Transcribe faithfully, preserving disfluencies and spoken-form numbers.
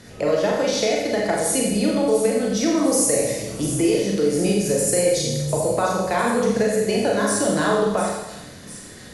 Ela já foi chefe da Casa Civil no governo Dilma Rousseff e, desde dois mil e dezessete, ocupava o cargo de presidenta nacional do partido.